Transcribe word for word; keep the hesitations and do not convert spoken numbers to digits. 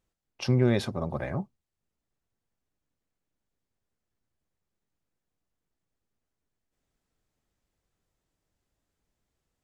중요해서 그런 거네요.